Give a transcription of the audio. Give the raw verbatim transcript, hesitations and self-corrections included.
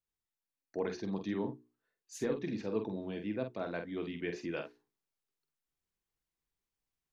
Por este motivo, se ha utilizado como medida para la biodiversidad.